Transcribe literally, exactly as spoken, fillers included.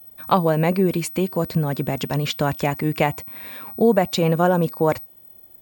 Ahol megőrizték, ott nagy becsben is tartjó őket. Óbecsén valamikor